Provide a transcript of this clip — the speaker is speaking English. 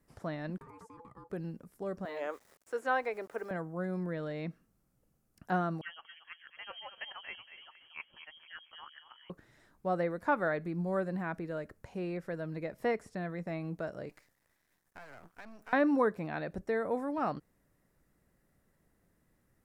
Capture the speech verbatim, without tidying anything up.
plan, open floor plan. Yeah. So it's not like I can put them in a room really. Um, while they recover, I'd be more than happy to like pay for them to get fixed and everything. But like, I don't know. I'm I'm working on it, but they're overwhelmed.